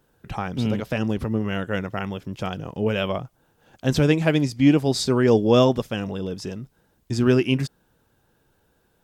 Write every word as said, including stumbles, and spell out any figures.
times, mm. like a family from America and a family from China or whatever. And so I think having this beautiful, surreal world the family lives in is a really interesting.